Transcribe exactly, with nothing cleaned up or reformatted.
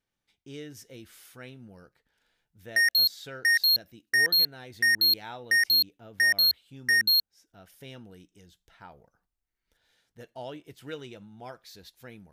is a framework that asserts that the organizing reality of our human uh, family is power. That all it's really a Marxist framework.